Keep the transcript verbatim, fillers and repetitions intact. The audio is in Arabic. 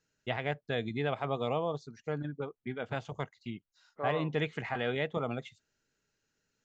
دي حاجات جديده بحب اجربها، بس المشكله ان بيبقى بيبقى فيها سكر كتير. هل اه. انت ليك في الحلويات ولا مالكش فيها؟